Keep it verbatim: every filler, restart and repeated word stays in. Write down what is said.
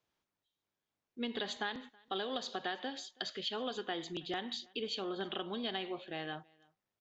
Mentrestant, peleu les patates, esqueixeu-les a talls mitjans i deixeu-les en remull en aigua freda.